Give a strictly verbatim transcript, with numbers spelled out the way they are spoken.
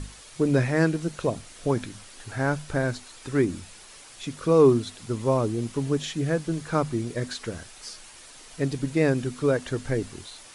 When the hand of the clock pointed to half-past three, she closed the volume from which she had been copying extracts, and began to collect her papers.